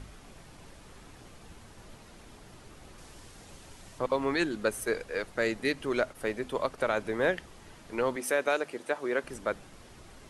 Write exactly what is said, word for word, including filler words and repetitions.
هو ممل بس فايدته، لا فايدته اكتر على الدماغ، ان هو بيساعد عقلك يرتاح ويركز بعد